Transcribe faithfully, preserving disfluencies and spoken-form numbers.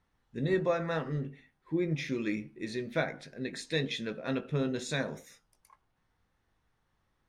The nearby mountain Hiunchuli is in fact an extension of Annapurna South.